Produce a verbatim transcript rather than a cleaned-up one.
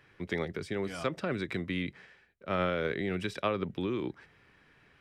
something like this. You know, yeah. sometimes it can be, uh, you know, just out of the blue.